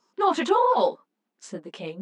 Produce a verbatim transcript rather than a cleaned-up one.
"Not at all," said the king.